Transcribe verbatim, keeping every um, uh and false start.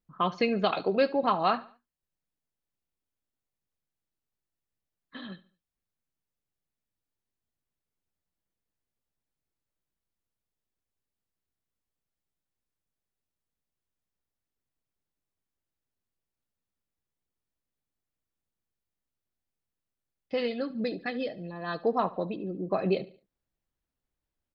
Học sinh giỏi cũng biết cúp học á? Thế đến lúc bị phát hiện là là cúp học có bị gọi điện?